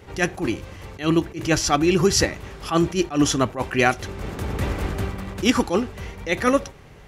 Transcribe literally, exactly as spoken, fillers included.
ত্যাগ কৰি এওঁলোক এতিয়া চামিল হৈছে শান্তি আলোচনা প্ৰক্ৰিয়াত। এইসকল একালত